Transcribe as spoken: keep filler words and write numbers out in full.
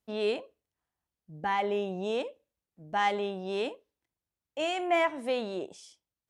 balayer, balayer, émerveiller,